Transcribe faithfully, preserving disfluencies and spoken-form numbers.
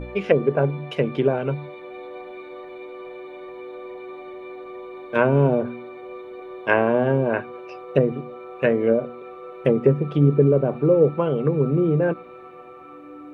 ที่แข่งเป็นทางแข่งกีฬาเนาะอ่าอ่าแข่งแข่งแข่งเจ็ตสกีเป็นระดับโลกมั่งนู่นนี่นั่น